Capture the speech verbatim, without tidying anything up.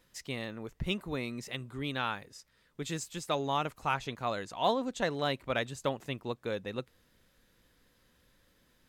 skin with pink wings and green eyes, which is just a lot of clashing colors, all of which I like, but I just don't think look good. They look